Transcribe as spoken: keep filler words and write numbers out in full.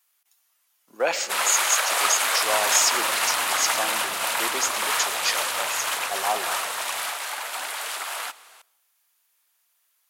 References to this dry sewage is found in the Buddhist literature of Alala.